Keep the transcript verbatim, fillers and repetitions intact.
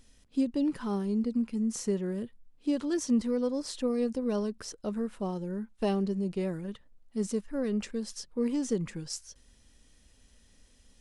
He had been kind and considerate. He had listened to her little story of the relics of her father found in the garret, as if her interests were his interests.